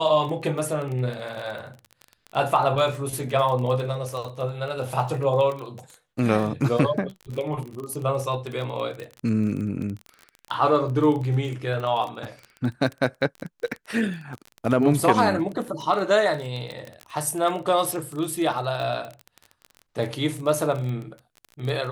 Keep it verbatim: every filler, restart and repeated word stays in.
اه ممكن مثلا آه، ادفع لابويا فلوس الجامعه والمواد اللي انا سقطتها، لان انا دفعت له وراه اللي قدام- لا. اللي وراه قدامه الفلوس اللي انا سقطت بيها مواد يعني. م- م- احاول ارد له الجميل كده نوعا ما. انا وبصراحه يعني ممكن ممكن في الحر ده يعني حاسس ان انا ممكن اصرف فلوسي على تكييف مثلا م-